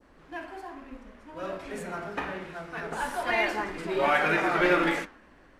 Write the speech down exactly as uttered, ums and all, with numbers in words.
No, of course I haven't moved it. Well, listen, I don't know how... I've got my own... Right, I think there's a bit of a...